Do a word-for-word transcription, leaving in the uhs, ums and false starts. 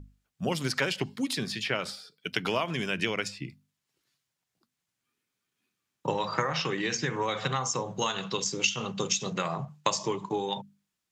Можно ли сказать, что Путин сейчас — это главный винодел России? Хорошо, если в финансовом плане, то совершенно точно да, поскольку